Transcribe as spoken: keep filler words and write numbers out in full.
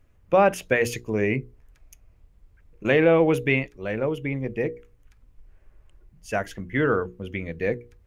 But basically, Layla was being Layla was being a dick. Zach's computer was being a dick.